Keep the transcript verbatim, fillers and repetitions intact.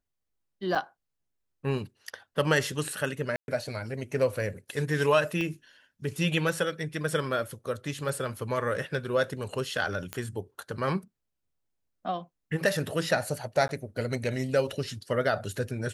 لا. امم طب ماشي، بص خليكي معايا كده عشان اعلمك كده وافهمك. انت دلوقتي بتيجي مثلا، انت مثلا ما فكرتيش مثلا في مره احنا دلوقتي بنخش على الفيسبوك، تمام؟ اه. انت عشان تخش على الصفحه بتاعتك والكلام الجميل ده وتخش تتفرج على بوستات الناس